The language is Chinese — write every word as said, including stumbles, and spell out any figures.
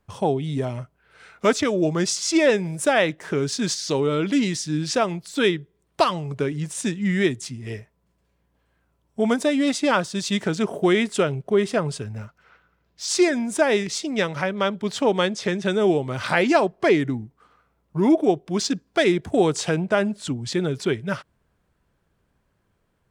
后裔啊。而且我们现在可是守了历史上最棒的一次逾越节，我们在约西亚时期可是回转归向神啊。现在信仰还蛮不错蛮虔诚的我们还要被掳，如果不是被迫承担祖先的罪，那